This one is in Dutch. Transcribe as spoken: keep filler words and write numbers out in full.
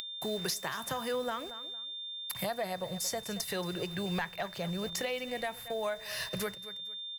Cool bestaat al heel lang. He, we hebben ontzettend veel. Ik doe, maak elk jaar nieuwe trainingen daarvoor. Het wordt...